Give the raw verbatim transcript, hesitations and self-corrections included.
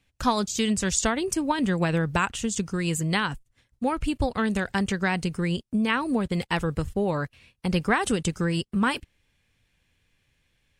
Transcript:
College students are starting to wonder whether a bachelor's degree is enough. More people earn their undergrad degree now more than ever before, and a graduate degree might